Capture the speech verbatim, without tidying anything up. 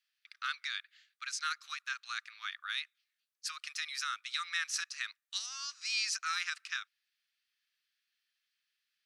I'm good, but it's not quite that black and white, right? So it continues on. The young man said to him, all these I have kept.